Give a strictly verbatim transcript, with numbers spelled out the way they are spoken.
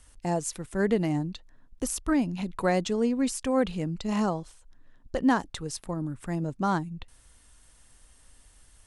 As for Ferdinand, the spring had gradually restored him to health, but not to his former frame of mind.